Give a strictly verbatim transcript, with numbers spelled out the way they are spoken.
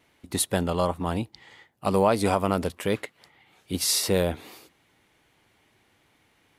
to spend a lot of money. Otherwise, you have another trick. It's uh,